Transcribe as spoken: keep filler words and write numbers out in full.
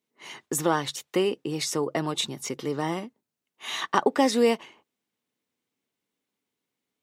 zvlášť ty, jež jsou emočně citlivé, a ukazuje,